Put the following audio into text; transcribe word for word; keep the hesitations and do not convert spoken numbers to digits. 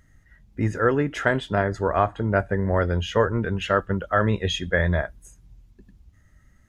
These early trench knives were often nothing more than shortened and sharpened army-issue bayonets.